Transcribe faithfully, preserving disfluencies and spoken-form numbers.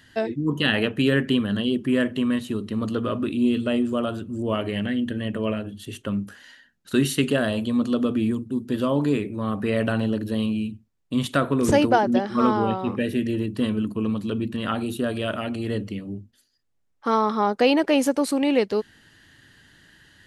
वो क्या है, क्या पीयर टीम है ना, ये पीयर टीम ऐसी होती है, मतलब अब ये लाइव वाला वो आ गया ना, इंटरनेट वाला सिस्टम। तो इससे क्या है कि मतलब अभी यूट्यूब पे जाओगे वहां पे ऐड आने लग जाएंगी। इंस्टा खोलोगे सही तो बात है। वालों को ऐसे हाँ पैसे दे देते हैं बिल्कुल, मतलब इतने आगे से आगे आगे ही रहते हैं वो। हाँ हाँ, कहीं ना कहीं से तो सुन ही लेते हो।